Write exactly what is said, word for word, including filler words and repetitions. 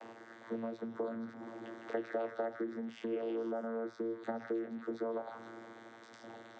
The most important textile factories in Shea, Lanerossi, Capri, and Cruzola.